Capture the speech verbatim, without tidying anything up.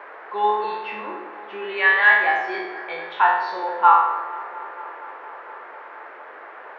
Goh Ee Choo, Juliana Yasin and Chan Soh Ha